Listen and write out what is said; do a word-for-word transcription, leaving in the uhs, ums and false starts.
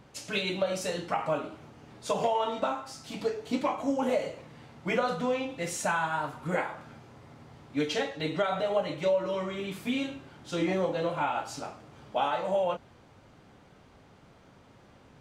played myself properly. So honey box, keep it, keep a cool head. We're not doing the soft grab. You check, they grab them what the girl don't really feel, so you don't get no hard slap. While you hold,